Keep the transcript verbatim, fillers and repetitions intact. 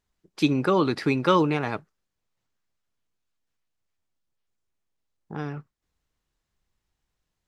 จิงเกิลหรือทวิงเกิลเนี่ยแหละครับอ่า